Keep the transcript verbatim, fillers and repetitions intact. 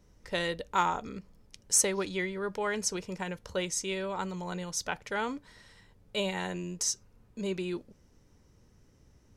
could um, say what year you were born so we can kind of place you on the millennial spectrum, and maybe